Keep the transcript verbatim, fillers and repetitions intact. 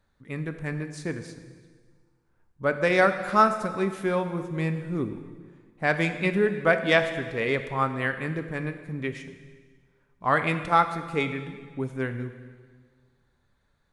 independent citizens. But they are constantly filled with men who, having entered but yesterday upon their independent condition, are intoxicated with their new